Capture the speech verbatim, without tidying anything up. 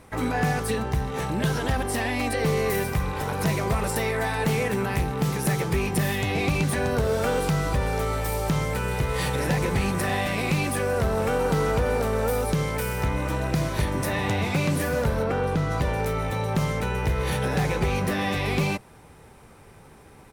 Imagine nothing ever changes. I think I'm gonna stay right here tonight, cause that could be dangerous. Cause that could be dangerous. Dangerous. That could be dangerous.